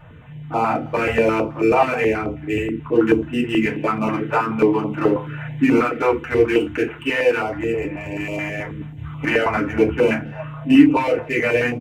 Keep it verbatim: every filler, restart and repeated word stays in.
a Baia altri collettivi che stanno lottando contro il raddoppio del Peschiera, che eh, crea una situazione di forte carenza